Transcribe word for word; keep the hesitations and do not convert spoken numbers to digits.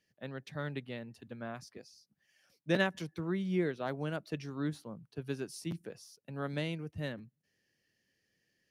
and returned again to Damascus. Then after three years, I went up to Jerusalem to visit Cephas and remained with him.